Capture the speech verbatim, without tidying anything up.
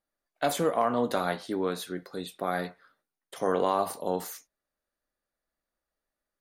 After Arnold died, he was replaced by Toralov of